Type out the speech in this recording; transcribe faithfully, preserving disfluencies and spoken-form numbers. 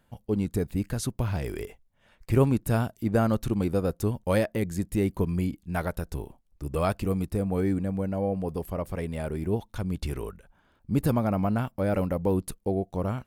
unyite Thika Super Highway kilomita ithano turuma ithathatũ oya exit ya ikũmi na gatatu thutha wa kilomita ĩmwe wĩune mwena wa ũmotho barabara-inĩ ya Ruiru Kamiti Road. Mita magana mana oya roundabout ũgũkora